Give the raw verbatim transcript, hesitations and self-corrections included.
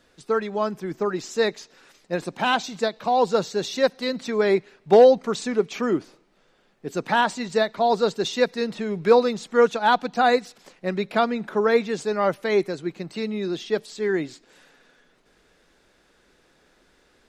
thirty-one through thirty-six, and it's a passage that calls us to shift into a bold pursuit of truth. It's a passage that calls us to shift into building spiritual appetites and becoming courageous in our faith as we continue the Shift series.